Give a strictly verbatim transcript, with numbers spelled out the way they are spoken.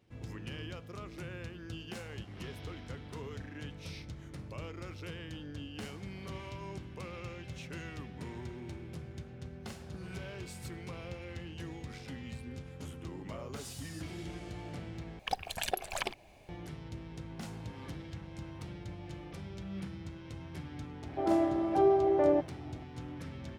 В ней отражение, есть только горечь, поражение. Но почему лезть в мою жизнь вздумалось ему?